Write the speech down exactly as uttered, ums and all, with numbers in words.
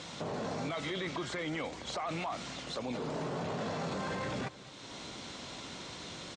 Naglilingkod sa inyo saan man sa mundo.